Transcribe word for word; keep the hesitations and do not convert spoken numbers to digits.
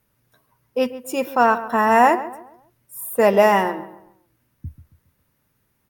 اتفاقات سلام.